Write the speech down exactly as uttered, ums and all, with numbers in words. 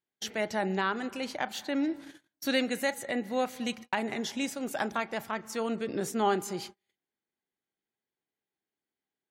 später namentlich abstimmen. Zu dem Gesetzentwurf liegt ein Entschließungsantrag der Fraktion Bündnis neunzig